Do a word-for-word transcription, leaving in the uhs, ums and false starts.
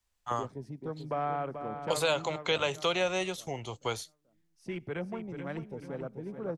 Ah. Viajecito en barco, O sea, como que la charlita. historia de ellos juntos, pues. Sí, pero es muy minimalista. O sea, la película